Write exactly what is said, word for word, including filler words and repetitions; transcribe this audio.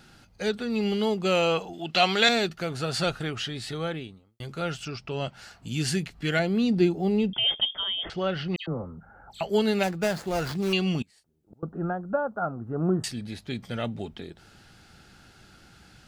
Это немного утомляет, как засахарившееся варенье. Мне кажется, что язык пирамиды, он не сложнен, а он иногда сложнее мысли. Вот иногда там, где мысль действительно работает,